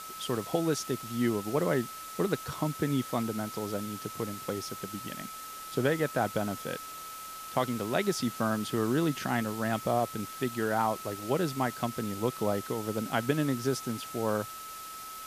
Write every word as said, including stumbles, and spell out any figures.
sort of holistic view of what do I, what are the company fundamentals I need to put in place at the beginning. So they get that benefit. Talking to legacy firms who are really trying to ramp up and figure out, like, what does my company look like over the, I've been in existence for